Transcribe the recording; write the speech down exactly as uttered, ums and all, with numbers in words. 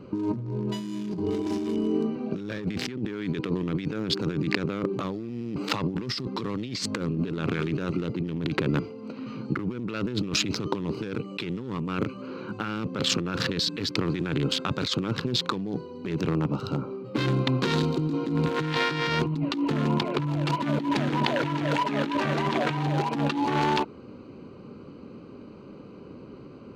La edición de hoy de Toda una Vida está dedicada a un fabuloso cronista de la realidad latinoamericana. Rubén Blades nos hizo conocer que no amar a personajes extraordinarios, a personajes como Pedro Navaja.